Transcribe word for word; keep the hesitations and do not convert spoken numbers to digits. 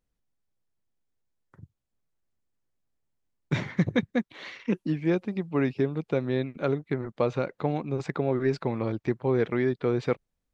Y fíjate que, por ejemplo, también algo que me pasa, como, no sé cómo vives con lo del tiempo de ruido y todo ese